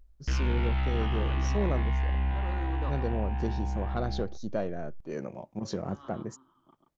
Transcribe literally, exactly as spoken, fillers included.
する予定で、そうなんですよ。なるほど。なんでもうぜひその話を聞きたいなっていうのももちろんあったんです。